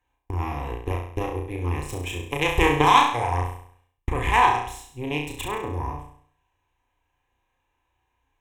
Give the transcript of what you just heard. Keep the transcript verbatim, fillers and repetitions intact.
Uh, that, that would be my assumption. And if they're not off, perhaps you need to turn them off.